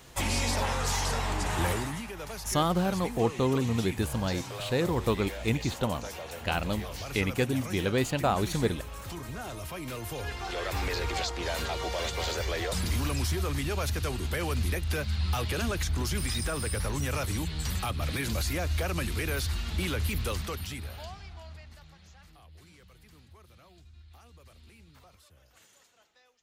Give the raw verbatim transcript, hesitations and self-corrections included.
സാധാരണ ഓട്ടോകളിൽ നിന്ന് വ്യത്യസ്തമായി ഷെയർ ഓട്ടോകൾ എനിക്കിഷ്ടമാണ്. കാരണം എനിക്കതിൽ വിലപേശേണ്ട ആവശ്യം വരില്ല. Viu l'emoció del millor bàsquet europeu en directe al canal exclusiu digital de Catalunya Ràdio amb Ernest Macià, Carme Lloberes i l'equip del Tot Gira. Avui a partir d'un quart de nou, Alba Berlín, Barça.